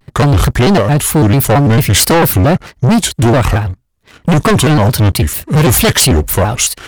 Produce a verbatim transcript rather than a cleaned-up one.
kan de geplande uitvoering van Mephistopheles niet doorgaan. Nu komt er een alternatief, een reflectieopvouwst,